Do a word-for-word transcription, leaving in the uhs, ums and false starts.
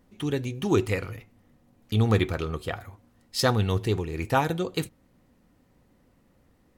lettura di due terre. I numeri parlano chiaro. Siamo in notevole ritardo e